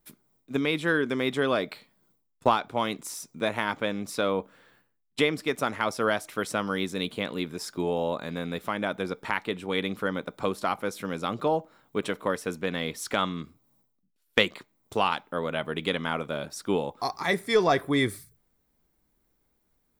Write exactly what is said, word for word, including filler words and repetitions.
the major, the major like plot points that happen. So James gets on house arrest for some reason. He can't leave the school. And then they find out there's a package waiting for him at the post office from his uncle, which of course has been a scum fake plot or whatever to get him out of the school. I feel like we've